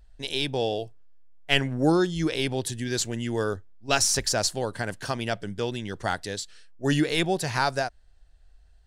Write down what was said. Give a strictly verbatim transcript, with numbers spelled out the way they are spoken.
able, and were you able to do this when you were less successful or kind of coming up and building your practice? Were you able to have that